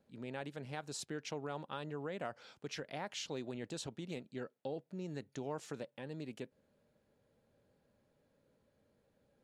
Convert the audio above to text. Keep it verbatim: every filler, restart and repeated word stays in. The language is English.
You may not even have the spiritual realm on your radar, but you're actually, when you're disobedient, you're opening the door for the enemy to get